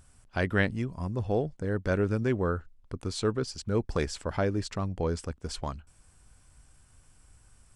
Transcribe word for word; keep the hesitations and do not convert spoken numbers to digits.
I grant you, on the whole, they are better than they were, but the service is no place for highly strung boys like this one.